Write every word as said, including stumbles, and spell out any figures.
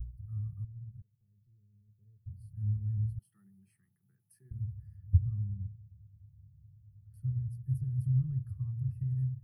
uh, a little bit by dealing with labels, and the labels are starting to shrink a bit too. Um, so it's it's a, it's a really complicated